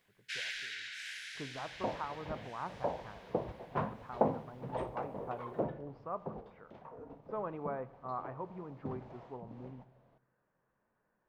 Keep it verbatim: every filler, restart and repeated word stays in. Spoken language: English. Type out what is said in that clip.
for the decades. Because that's the power that Black Hat has. The power that Miami Vice had over the whole subculture. So anyway, uh, I hope you enjoyed this little mini